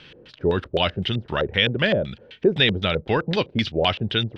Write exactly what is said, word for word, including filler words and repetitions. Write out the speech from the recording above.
George Washington's right-hand man. His name is not important. Look, he's Washington's